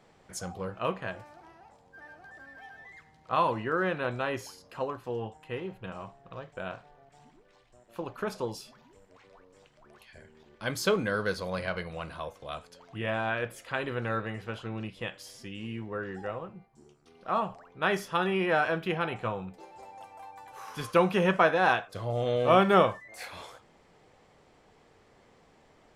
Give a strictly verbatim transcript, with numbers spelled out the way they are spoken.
simpler. Okay. Oh, you're in a nice, colorful cave now. I like that. Full of crystals. Okay. I'm so nervous only having one health left. Yeah, it's kind of unnerving, especially when you can't see where you're going. Oh, nice honey, uh, empty honeycomb. Just don't get hit by that. Don't. Oh, no.